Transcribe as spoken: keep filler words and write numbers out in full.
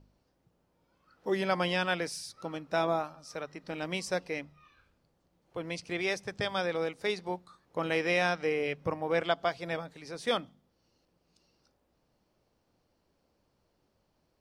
Hoy en la mañana les comentaba hace ratito en la misa que pues me inscribí a este tema de lo del Facebook con la idea de promover la página de evangelización.